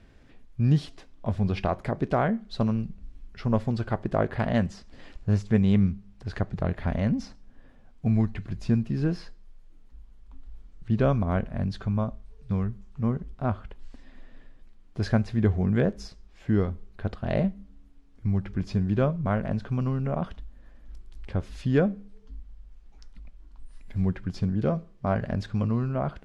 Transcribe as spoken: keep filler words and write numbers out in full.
Nicht auf unser Startkapital, sondern schon auf unser Kapital K eins. Das heißt, wir nehmen das Kapital K eins und multiplizieren dieses wieder mal eins Komma null null acht. Das Ganze wiederholen wir jetzt für K drei. Wir multiplizieren wieder mal eins Komma null null acht. K vier. Wir multiplizieren wieder mal eins Komma null null acht.